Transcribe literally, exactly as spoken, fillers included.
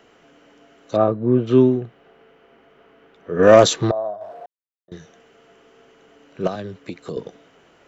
Kaguzu, Rajma, Lime Pickle.